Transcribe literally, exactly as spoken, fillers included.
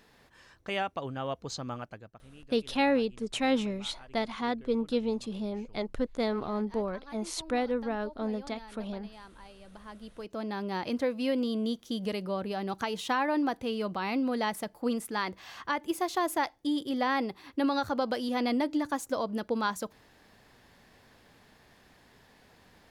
They carried the treasures that had been given to him and put them on board and spread a rug on the deck for him. Bahagi po ito ng uh, interview ni Nikki Gregorio ano, kay Sharon Mateo Byrne mula sa Queensland. At isa siya sa iilan ng mga kababaihan na naglakas loob na pumasok